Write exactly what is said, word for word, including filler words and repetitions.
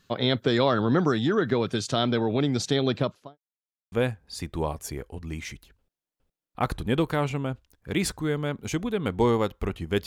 how amped they are. And remember, a year ago at this time, they were winning the Stanley Cup final. Dve situácie odlíšiť. Ak to nedokážeme, riskujeme, že budeme bojovať proti veteránom